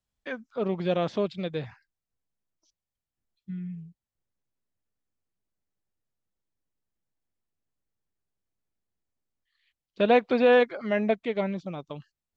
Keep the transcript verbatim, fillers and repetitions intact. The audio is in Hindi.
ए, रुक जरा सोचने दे। हम्म। चल एक तुझे एक मेंढक की कहानी सुनाता हूँ।